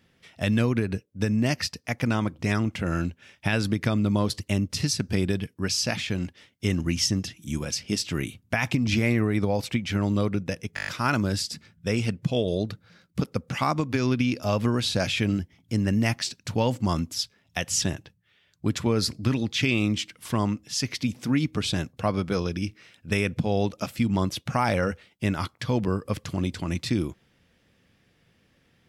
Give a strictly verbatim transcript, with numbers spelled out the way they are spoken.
and noted the next economic downturn has become the most anticipated recession in recent U S history. Back in January, the Wall Street Journal noted that economists they had polled put the probability of a recession in the next twelve months at cent, which was little changed from sixty-three percent probability they had polled a few months prior in October of twenty twenty-two.